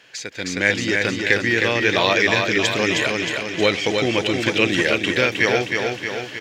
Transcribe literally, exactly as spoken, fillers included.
مالية كبيرة للعائلات الأسترالية، والحكومة الفيدرالية تدافع